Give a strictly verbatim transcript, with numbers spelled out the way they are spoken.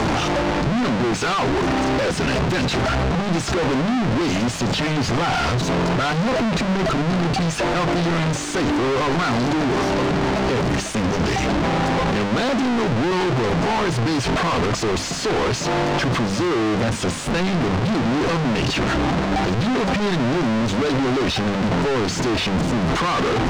We embrace ours as an adventure. We discover new ways to change lives by helping to make communities healthier and safer around the world every single day. Imagine a world where forest-based products are sourced to preserve and sustain the beauty of nature. The European Union's regulation of deforestation food product